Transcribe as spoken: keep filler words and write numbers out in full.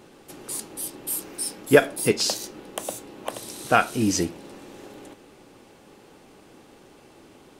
Yep, it's that easy.